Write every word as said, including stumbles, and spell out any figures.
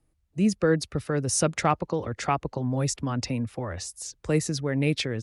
These birds prefer the subtropical or tropical moist montane forests, places where nature is